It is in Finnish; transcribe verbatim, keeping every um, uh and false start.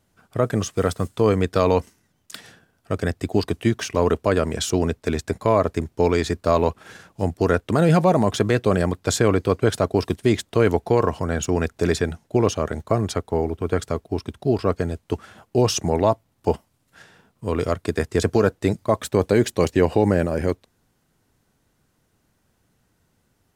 Rakennusviraston toimitalo rakennettiin kuusikymmentäyksi, Lauri Pajamies suunnitteli, sitten Kaartin poliisitalo on purettu. Mä en ole ihan varma, onko se betonia, mutta se oli tuhatyhdeksänsataakuusikymmentäviisi, Toivo Korhonen suunnitteli sen, Kulosaaren kansakoulu, tuhatyhdeksänsataakuusikymmentäkuusi rakennettu, Osmo Lappo oli arkkitehti ja se purettiin kaksituhattayksitoista jo homeen aiheut.